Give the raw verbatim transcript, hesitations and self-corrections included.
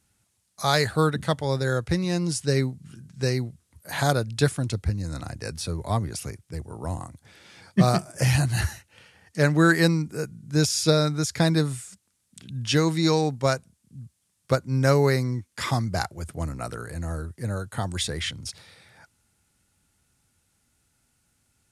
I heard a couple of their opinions. They they had a different opinion than I did, so obviously they were wrong. Uh, and and we're in this uh, this kind of jovial but but knowing combat with one another in our in our conversations.